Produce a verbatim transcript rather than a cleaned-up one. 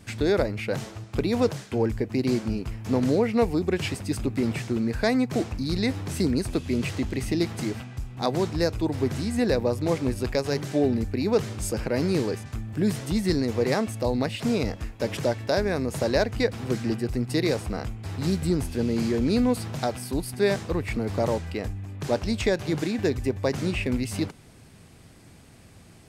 что и раньше. Привод только передний, но можно выбрать шестиступенчатую механику или семиступенчатый преселектив. А вот для турбодизеля возможность заказать полный привод сохранилась. Плюс дизельный вариант стал мощнее, так что Octavia на солярке выглядит интересно. Единственный ее минус — отсутствие ручной коробки. В отличие от гибрида, где под днищем висит